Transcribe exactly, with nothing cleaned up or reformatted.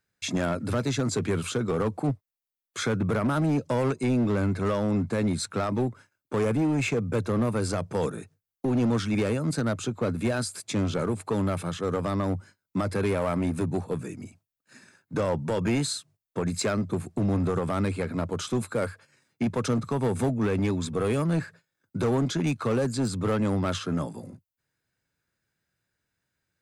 września dwa tysiące pierwszego roku przed bramami All England Lawn Tennis Clubu pojawiły się betonowe zapory, uniemożliwiające na przykład wjazd ciężarówką nafaszerowaną materiałami wybuchowymi. Do Bobby's, policjantów umundurowanych jak na pocztówkach i początkowo w ogóle nieuzbrojonych, dołączyli koledzy z bronią maszynową.